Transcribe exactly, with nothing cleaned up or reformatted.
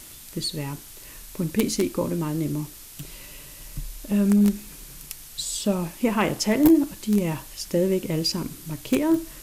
desværre. På en P C går det meget nemmere. Øhm, så her har jeg tallene, og de er stadigvæk alle sammen markeret.